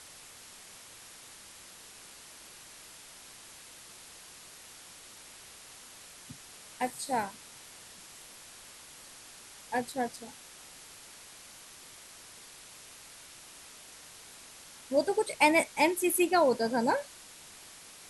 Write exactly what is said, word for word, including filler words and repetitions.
अच्छा अच्छा अच्छा। वो तो कुछ एन एनसीसी का होता था ना।